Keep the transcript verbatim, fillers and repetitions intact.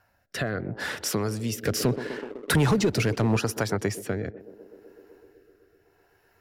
ten, to są nazwiska, to są... Tu nie chodzi o to, że ja tam muszę stać na tej scenie.